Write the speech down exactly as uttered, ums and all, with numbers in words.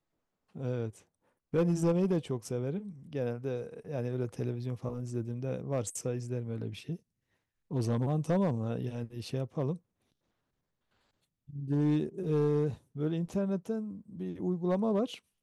Evet. Ben izlemeyi de çok severim. Genelde yani öyle televizyon falan izlediğimde varsa izlerim öyle bir şey. O zaman tamam ha, yani şey yapalım. Şimdi, e, böyle internetten bir uygulama var.